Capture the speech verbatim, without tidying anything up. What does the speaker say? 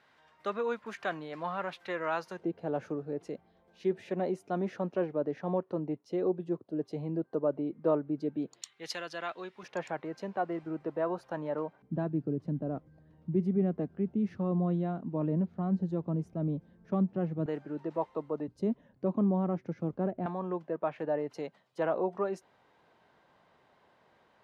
তবে ওই পোস্টার নিয়ে মহারাষ্ট্রের রাজনৈতিক খেলা শুরু হয়েছে। শিবসেনা ইসলামী সন্ত্রাসবাদে সমর্থন দিচ্ছে অভিযোগ তুলেছে হিন্দুত্ববাদী দল বিজেপি। এছাড়া যারা ওই পোস্টার সাটিয়েছেন তাদের বিরুদ্ধে ব্যবস্থা নেওয়ারও দাবি করেছেন তারা। বিজেপি নেতা কৃতি সহমইয়া বলেন, ফ্রান্স যখন ইসলামী সন্ত্রাসবাদের বিরুদ্ধে বক্তব্য দিচ্ছে তখন মহারাষ্ট্র সরকার এমন লোকদের পাশে দাঁড়িয়েছে যারা উগ্র